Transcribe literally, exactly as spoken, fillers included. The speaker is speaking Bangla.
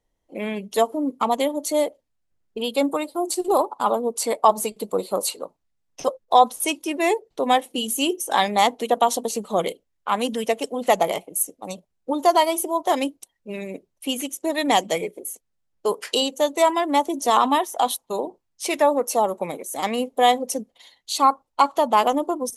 উম, যখন আমাদের হচ্ছে রিটেন পরীক্ষাও ছিল, আবার হচ্ছে অবজেক্টিভ পরীক্ষাও ছিল। তো অবজেক্টিভে তোমার ফিজিক্স আর ম্যাথ দুইটা পাশাপাশি ঘরে, আমি দুইটাকে উল্টা দাগায় ফেলছি। মানে উল্টা দাগাইছি বলতে আমি ফিজিক্স ভেবে ম্যাথ দাগিয়ে ফেলছি। তো এইটাতে আমার ম্যাথে যা মার্কস আসতো সেটাও হচ্ছে আরো কমে গেছে। আমি প্রায় হচ্ছে সাত আটটা দাগানোর পর বুঝতে